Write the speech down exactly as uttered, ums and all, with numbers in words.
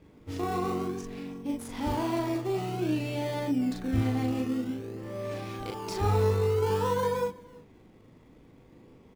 It's heavy and gray. It tumbles